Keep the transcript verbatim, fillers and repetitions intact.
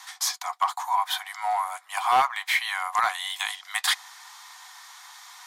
c'est un parcours absolument admirable et puis euh, voilà, il, il maîtrise